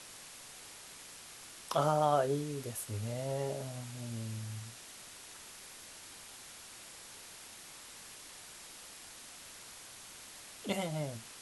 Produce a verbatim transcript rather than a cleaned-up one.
ああ、いいですね。うん。ええ。